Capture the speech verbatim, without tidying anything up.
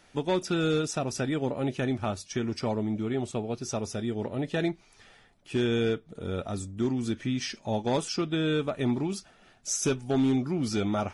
مسابقات سراسری قرآن کریم هست، چهل و چهارمین دوره مسابقات سراسری قرآن کریم که از دو روز پیش آغاز شده و امروز سومین روز مرحله